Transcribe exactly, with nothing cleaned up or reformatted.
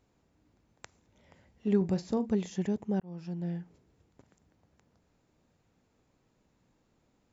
люба соболь жрет мороженое